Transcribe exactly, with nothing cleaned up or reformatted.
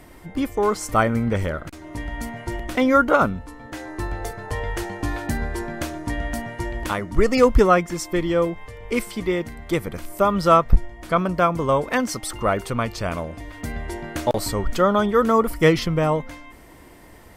before styling the hair. And you're done! I really hope you liked this video. If you did, give it a thumbs up, comment down below and subscribe to my channel. Also turn on your notification bell